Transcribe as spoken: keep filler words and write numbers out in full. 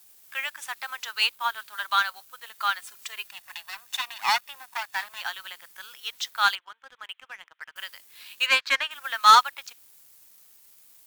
கிழக்கு சட்டமன்ற வேட்பாளர் தொடர்பான ஒப்புதலுக்கான சுற்றறிக்கை படிவம் சென்னை அதிமுக தலைமை அலுவலகத்தில் இன்று காலை ஒன்பது மணிக்கு வழங்கப்படுகிறது. இதை சென்னையில் உள்ள மாவட்ட